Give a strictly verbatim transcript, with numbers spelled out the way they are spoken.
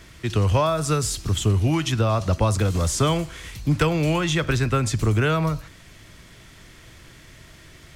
Vitor Rosas, professor Rude, da, da pós-graduação. Então, hoje, apresentando esse programa,